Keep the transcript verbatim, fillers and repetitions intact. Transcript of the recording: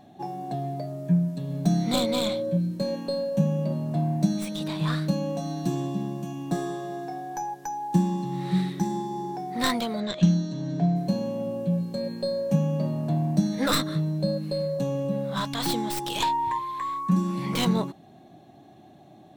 ねえねえ、好きだよ。なんでもない。な、私も好き。でも